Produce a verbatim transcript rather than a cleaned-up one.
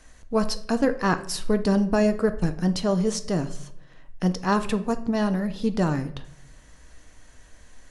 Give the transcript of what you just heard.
what other acts were done by Agrippa until his death, and after what manner he died.